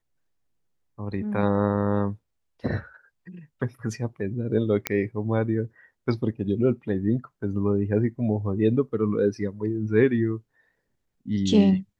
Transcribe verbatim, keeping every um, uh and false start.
Ahorita Mm, me puse a pensar en lo que dijo Mario, pues porque yo lo del Play cinco pues lo dije así como jodiendo, pero lo decía muy en serio. Y, ¿Quién?